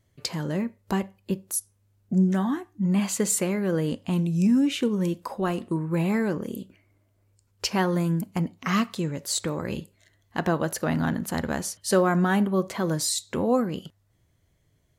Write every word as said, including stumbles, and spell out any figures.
retailer, but it's not necessarily and usually quite rarely telling an accurate story about what's going on inside of us. So our mind will tell a story